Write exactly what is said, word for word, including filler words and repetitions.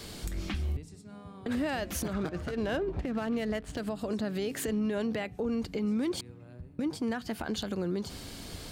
Man hört es noch ein bisschen, ne? Wir waren ja letzte Woche unterwegs in Nürnberg und in München. München nach der Veranstaltung in München